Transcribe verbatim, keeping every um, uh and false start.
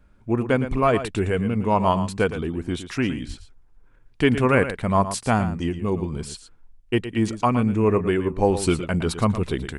would have been polite to him and gone on steadily with his trees. Tintoret cannot stand the ignobleness. It is unendurably repulsive and discomforting to